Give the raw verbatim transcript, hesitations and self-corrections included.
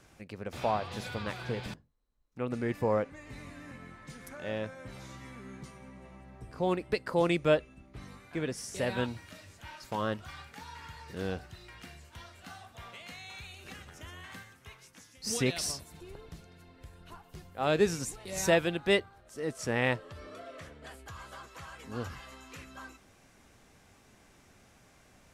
I give it a five just from that clip. Not in the mood for it. Yeah. Corny, bit corny, but give it a seven. Yeah. It's fine. Uh. Six. Oh, this is yeah. seven a bit. It's, it's there. Uh.